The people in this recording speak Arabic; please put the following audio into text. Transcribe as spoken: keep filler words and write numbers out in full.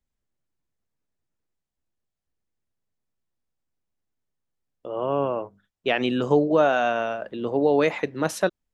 اه، يعني اللي هو اللي هو واحد مثلا